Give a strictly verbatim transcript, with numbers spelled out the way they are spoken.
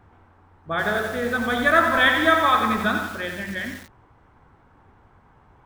Biodiversity is a measure of variety of organisms present and